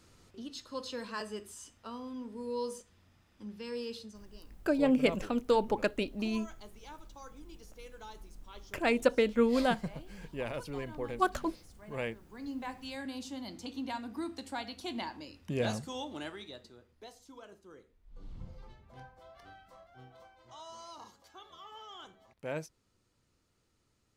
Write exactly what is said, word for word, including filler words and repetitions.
Each culture has its own rules and variations on the game. ก็ยังเห็นทำตัวปกติดีใครจะไปรู้ล่ะ Yeah, that's really important. ว่าเขา Right. Bringing back the Air Nation and taking down the group that tried to kidnap me. Yeah. That's cool whenever you get to it. Best two out of three. Oh, come on. Best